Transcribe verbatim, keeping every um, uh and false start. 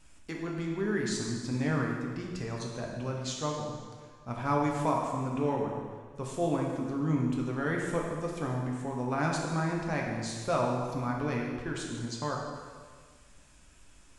It would be wearisome to narrate the details of that bloody struggle, of how we fought from the doorway, the full length of the room, to the very foot of the throne before the last of my antagonists fell with my blade piercing his heart.